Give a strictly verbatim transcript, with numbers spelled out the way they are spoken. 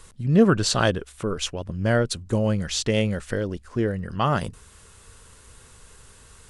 You never decide at first, while the merits of going or staying are fairly clear in your mind.